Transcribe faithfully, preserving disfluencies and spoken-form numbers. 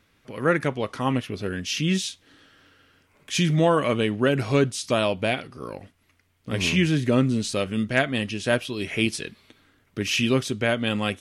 I read a couple of comics with her, and she's she's more of a Red Hood style Batgirl. Like, mm-hmm. she uses guns and stuff, and Batman just absolutely hates it. But she looks at Batman like,